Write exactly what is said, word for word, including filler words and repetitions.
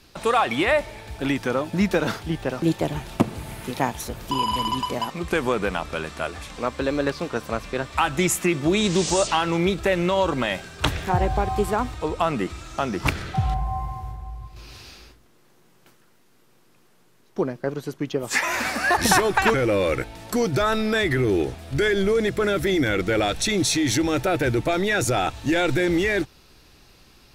Natural e? Literă. Literă. Literă. Literă. Rar să fie de litera. Nu te văd în apele tale. În apele mele sunt, că transpirat. A distribui după anumite norme. Care partizan? Andy. Andy. Spune, că ai vrut să spui ceva. Jocurilor cu Dan Negru. De luni până vineri, de la cinci și jumătate după amiaza, iar de miercuri